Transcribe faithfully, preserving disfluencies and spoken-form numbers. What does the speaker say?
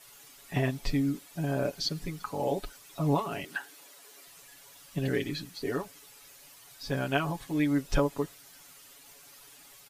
and to uh, something called a line in a radius of zero. So now hopefully we've teleported